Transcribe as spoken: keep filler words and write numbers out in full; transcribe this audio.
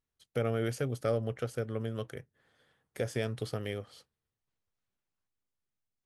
pero me hubiese gustado mucho hacer lo mismo que, que hacían tus amigos.